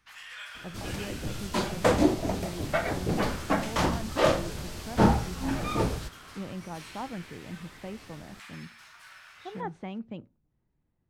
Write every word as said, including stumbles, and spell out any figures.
in God's sovereignty and His faithfulness. And sure. I'm not saying think